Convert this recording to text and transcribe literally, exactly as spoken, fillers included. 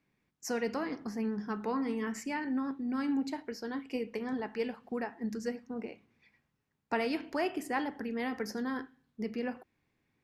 Sobre todo en, o sea, en Japón, en Asia, no, no hay muchas personas que tengan la piel oscura. Entonces, como que para ellos puede que sea la primera persona de piel oscura.